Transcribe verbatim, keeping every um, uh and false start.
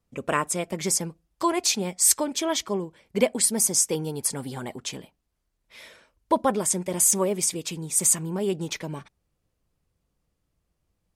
do práce, takže jsem konečně skončila školu, kde už jsme se stejně nic novýho neučili. Popadla jsem teda svoje vysvědčení se samýma jedničkama